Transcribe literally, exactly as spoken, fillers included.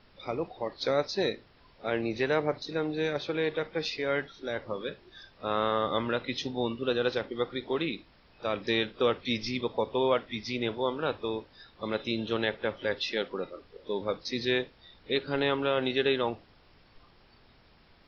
ভালো খরচা আছে। আর নিজেরা ভাবছিলাম যে আসলে এটা একটা শেয়ার্ড ফ্ল্যাট হবে। আমরা কিছু বন্ধুরা যারা চাকরি বাকরি করি, তাদের তো আর পিজি বা কত আর পিজি নেব আমরা, তো আমরা তিনজনে একটা ফ্ল্যাট শেয়ার করে থাকবো। তো ভাবছি যে এখানে আমরা নিজেরাই রং